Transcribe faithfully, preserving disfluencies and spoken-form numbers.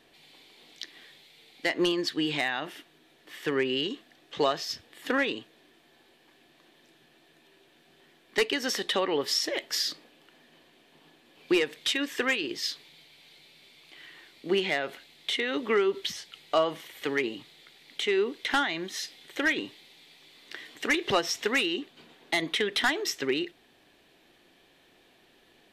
That means we have three plus three. That gives us a total of six. We have two threes. We have two groups of three. two times three. three plus three and two times three